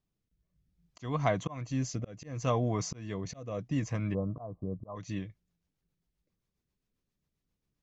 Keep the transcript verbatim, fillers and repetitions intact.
酒海撞击时的建设物是有效的地层年代学标记。